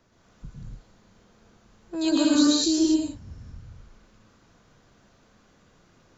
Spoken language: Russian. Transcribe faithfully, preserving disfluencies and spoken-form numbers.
не грусти